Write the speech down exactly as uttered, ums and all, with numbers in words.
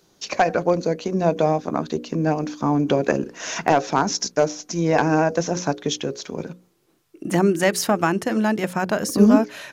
auch unserer Kinderdorf und auch die Kinder und Frauen dort erfasst, dass, die, äh, dass Assad gestürzt wurde. Sie haben selbst Verwandte im Land, Ihr Vater ist Syrer. Mhm.